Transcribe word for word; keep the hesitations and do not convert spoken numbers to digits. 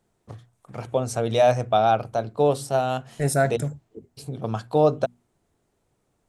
responsabilidades de pagar tal cosa, de Exacto. la mascota.